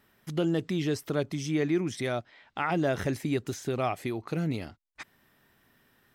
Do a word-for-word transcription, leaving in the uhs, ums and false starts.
أفضل نتيجة استراتيجية لروسيا على خلفية الصراع في أوكرانيا.